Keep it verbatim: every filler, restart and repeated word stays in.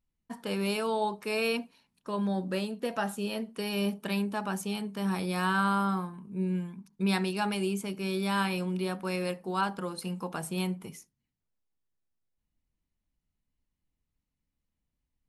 Te veo que como veinte pacientes, treinta pacientes allá. mm, mi amiga me dice que ella en un día puede ver cuatro o cinco pacientes.